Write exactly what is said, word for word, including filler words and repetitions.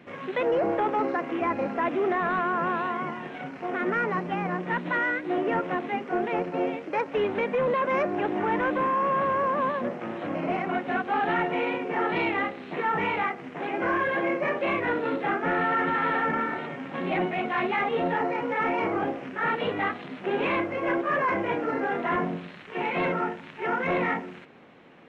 Venid todos aquí a desayunar. Mamá, no quiero sopa, ni yo café con leche. Decidme de una vez que os puedo dar. Queremos chocolate, no verás, no verás, que no lo decepciono nunca más. Siempre calladitos estaremos, mamita, y este chocolate tú nos das. Queremos, no verás.